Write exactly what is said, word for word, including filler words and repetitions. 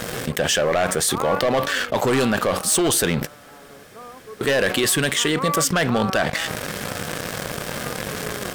irányításával átvesszük a hatalmat, akkor jönnek a szó szerint. Erre készülnek, és egyébként azt megmondták.